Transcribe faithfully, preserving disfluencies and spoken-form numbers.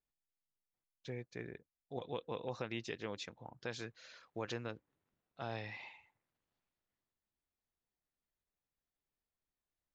对对对，我我我我很理解这种情况，但是我真的，哎，